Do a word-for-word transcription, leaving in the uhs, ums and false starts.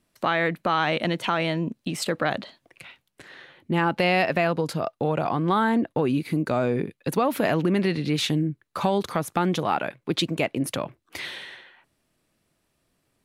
inspired by an Italian Easter bread. Okay. Now, they're available to order online, or you can go as well for a limited edition cold cross bun gelato, which you can get in store.